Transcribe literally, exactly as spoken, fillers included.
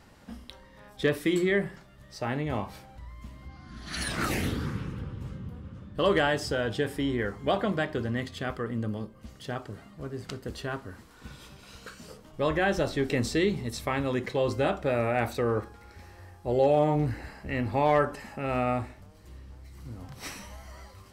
Jeff Fee here, signing off. Hello guys, uh, Jeff Fee here. Welcome back to the next chapter in the mo chapter. What is with the chapter? Well guys, as you can see, it's finally closed up uh, after a long and hard uh,